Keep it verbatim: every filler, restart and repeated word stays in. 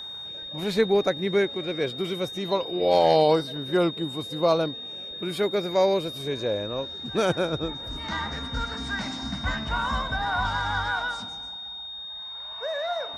Bo wcześniej było tak niby, kurde, wiesz, duży festiwal, wow, jesteśmy wielkim festiwalem. Później się okazywało, że co się dzieje, no.